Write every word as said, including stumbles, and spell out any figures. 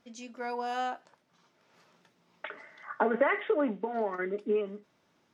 did you grow up? I was actually born in